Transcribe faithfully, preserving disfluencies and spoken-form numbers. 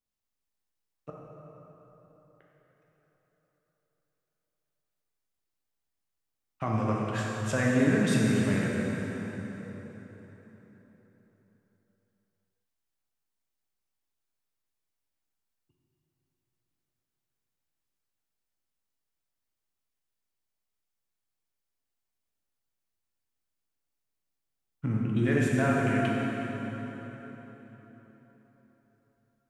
Tamamdır. Sen gelir misin yüzmeye? Hı, neresi nerede girdin?